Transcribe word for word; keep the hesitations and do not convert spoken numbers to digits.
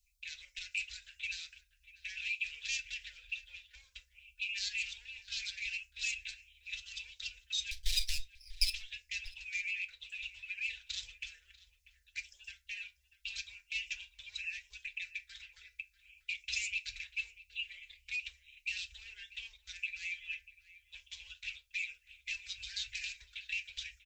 que la cooperativa de destilados se lo ha dicho a los jefes, se lo ha dicho a todo el mundo, y nadie lo busca, nadie lo encuentra, y cuando lo buscan, no lo encuentran. Entonces, demos por mi vida, y como demos por mi vida, aguantar. Que todo el entero, tome conciencia, por favor, y recuerden que así puedo morir. Estoy en esta presión y necesito el apoyo de todos para que me ayuden. Por favor, te lo pido. Es una maldad que es algo que se hizo para esto.